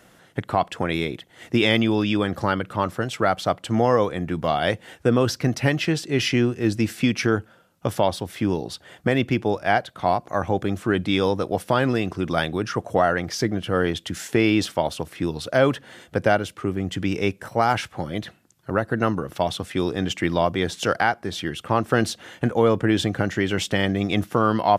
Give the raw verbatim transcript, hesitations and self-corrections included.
At COP twenty-eight, the annual U N climate conference wraps up tomorrow in Dubai. The most contentious issue is the future of fossil fuels. Many people at COP are hoping for a deal that will finally include language requiring signatories to phase fossil fuels out, but that is proving to be a clash point. A record number of fossil fuel industry lobbyists are at this year's conference, and oil-producing countries are standing in firm opposition